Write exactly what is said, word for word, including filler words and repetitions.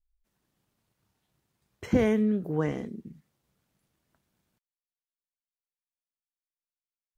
penguin,